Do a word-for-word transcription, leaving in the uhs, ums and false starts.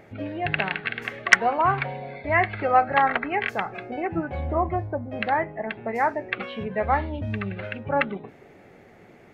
Диета дала пять килограмм веса, следует строго соблюдать распорядок и чередование дней и продуктов.